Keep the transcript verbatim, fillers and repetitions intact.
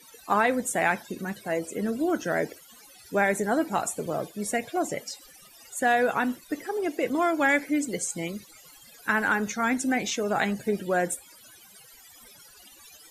I would say I keep my clothes in a wardrobe, whereas in other parts of the world you say closet. So I'm becoming a bit more aware of who's listening, and I'm trying to make sure that I include words